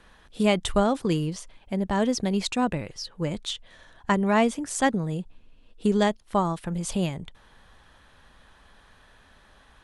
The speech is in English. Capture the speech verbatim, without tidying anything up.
He had twelve leaves and about as many strawberries, which, on rising suddenly, he let fall from his hand.